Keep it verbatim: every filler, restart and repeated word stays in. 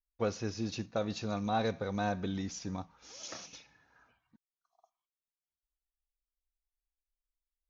Qualsiasi città vicino al mare per me è bellissima.